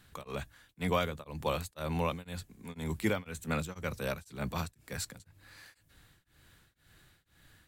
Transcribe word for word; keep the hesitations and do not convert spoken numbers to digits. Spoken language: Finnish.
Jukkalle niin kuin aikataulun puolesta. Ja mulla meni niin kuin kirjaimellisesti mennä joka kerta järjestelleen pahasti kesken se.